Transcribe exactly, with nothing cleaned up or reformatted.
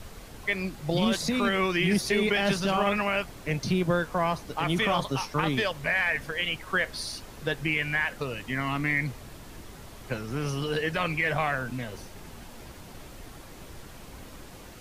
blood see, crew these two bitches is running with. And T-Bird cross the, and I you feel, cross the street. I feel bad for any Crips that be in that hood. You know what I mean? Because this is, it doesn't get harder than this.